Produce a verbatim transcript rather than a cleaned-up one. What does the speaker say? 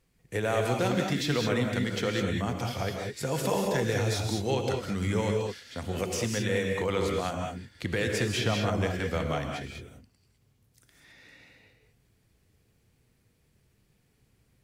אלא העבודה האמיתית של אומנים תמיד שואלים מה אתה חי, זה ההופעות האלה הסגורות, הקנויות, שאנחנו רצים אליהם כל הזמן, כי בעצם שם הלחם והמים שלנו.